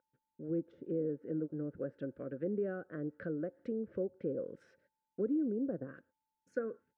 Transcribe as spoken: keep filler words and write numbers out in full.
which is in the northwestern part of India, and collecting folk tales. What do you mean by that? So